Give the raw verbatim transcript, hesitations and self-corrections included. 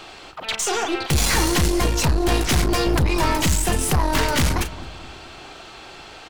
나 정말 정말 몰랐었어.